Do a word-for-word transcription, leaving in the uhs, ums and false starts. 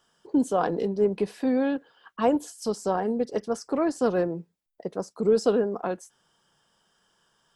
sein, in dem Gefühl, eins zu sein mit etwas Größerem, etwas Größerem als